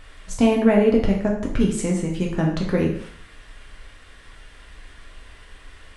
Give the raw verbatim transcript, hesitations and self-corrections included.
Stand ready to pick up the pieces if you come to grief.